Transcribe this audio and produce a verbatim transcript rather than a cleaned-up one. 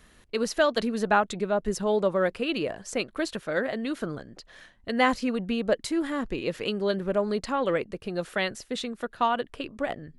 It was felt that he was about to give up his hold over Acadia, Saint Christopher, and Newfoundland, and that he would be but too happy if England would only tolerate the King of France fishing for cod at Cape Breton.